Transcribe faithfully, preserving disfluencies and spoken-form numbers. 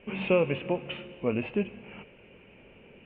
Service books were listed.